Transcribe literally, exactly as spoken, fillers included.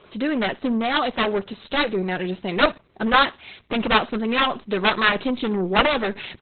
to doing that. So now if I were to start doing that or just say, nope, I'm not, think about something else, divert my attention, whatever,